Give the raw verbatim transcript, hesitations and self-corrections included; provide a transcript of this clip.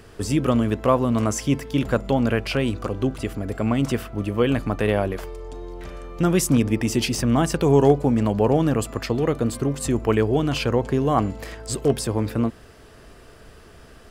Зібрано і відправлено на схід кілька тонн речей, продуктів, медикаментів, будівельних матеріалів. Навесні дві тисячі сімнадцятого року Міноборони розпочало реконструкцію полігона «Широкий лан» з обсягом фінансування